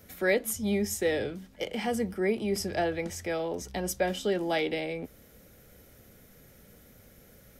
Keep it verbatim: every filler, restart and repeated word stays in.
Fritz Youssef. It has a great use of editing skills, and especially lighting.